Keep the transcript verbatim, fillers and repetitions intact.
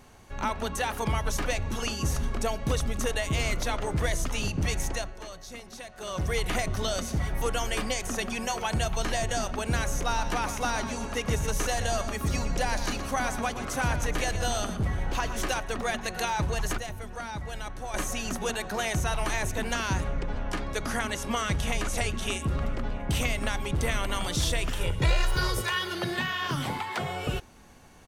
I would die for my respect, please. Don't push me to the edge, I will rest thee. Big stepper, chin checker, red hecklers, foot on their necks, and you know I never let up. When I slide by slide, you think it's a setup. If you die, she cries while you tied together. How you stop the wrath of God with a staff and ride? When I part seas with a glance, I don't ask or nod. The crown is mine, can't take it. Can't knock me down, I'ma shake it. There's no stopping me now.